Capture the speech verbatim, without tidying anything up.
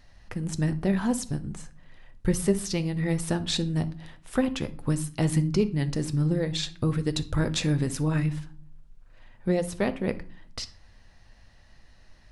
met their husbands, persisting in her assumption that Frederick was as indignant as Mellersh over the departure of his wife, whereas Frederick